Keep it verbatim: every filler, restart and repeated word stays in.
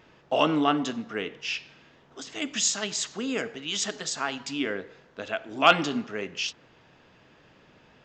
on London Bridge. It wasn't very precise where, but he just had this idea that at London Bridge,